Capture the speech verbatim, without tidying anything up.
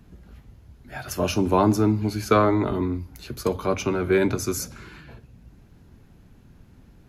Ja, das war schon Wahnsinn, muss ich sagen. Ich habe es auch gerade schon erwähnt, dass es